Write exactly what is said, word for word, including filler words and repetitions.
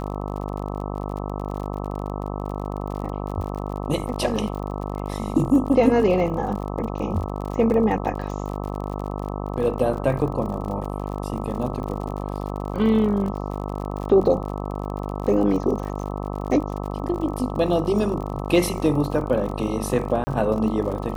Eh, chale. Ya no diré nada, porque siempre me atacas. Pero te ataco con amor, así que no te preocupes. Mm, dudo. Tengo mis dudas. Ay. Bueno, dime qué si te gusta para que sepa a dónde llevarte.